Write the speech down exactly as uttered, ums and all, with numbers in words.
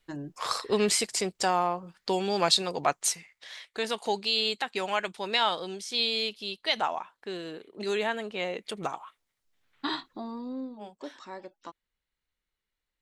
음. 음식 진짜 너무 맛있는 거 맞지? 그래서 거기 딱 영화를 보면 음식이 꽤 나와. 그 요리하는 게 좀 나와. 어, 어, 꼭 봐야겠다.